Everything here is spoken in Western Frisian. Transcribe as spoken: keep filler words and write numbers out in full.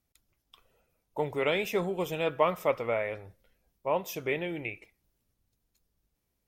Konkurrinsje hoege se net bang foar te wêzen, want se binne unyk.